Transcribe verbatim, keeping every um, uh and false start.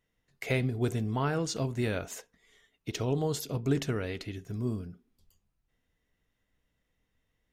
came within miles of the Earth. It almost obliterated the Moon.